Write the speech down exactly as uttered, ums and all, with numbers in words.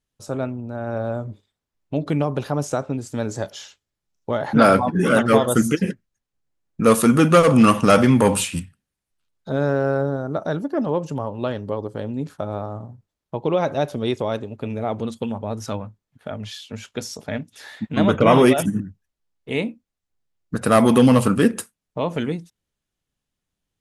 مثلا آه، ممكن نقعد بالخمس ساعات ما نس- ما نزهقش، واحنا لا أربعة كده، أربعة لو في بس. البيت لو في البيت بقى بنروح لاعبين بابجي. أه لا، الفكرة ان هو ببجي مع اونلاين برضه، فاهمني؟ ف فكل واحد قاعد في بيته عادي ممكن نلعب وندخل مع بعض سوا، فمش مش قصة، فاهم؟ انما الدومنة بتلعبوا ايه في بقى. البيت؟ ايه؟ بتلعبوا دومنا في البيت؟ اه في البيت.